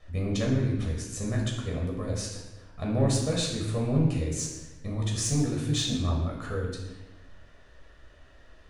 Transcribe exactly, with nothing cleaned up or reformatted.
being generally placed symmetrically on the breast, and more especially from one case in which a single efficient mama occurred